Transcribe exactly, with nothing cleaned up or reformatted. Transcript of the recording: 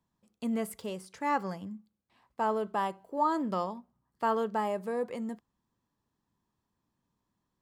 in this case traveling, followed by cuando, followed by a verb in the